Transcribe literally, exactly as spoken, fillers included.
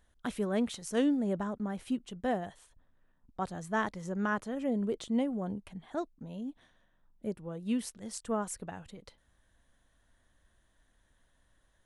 I feel anxious only about my future birth, but as that is a matter in which no one can help me, it were useless to ask about it."